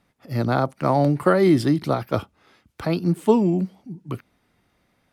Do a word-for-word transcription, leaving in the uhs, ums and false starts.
and I've gone crazy like a painting fool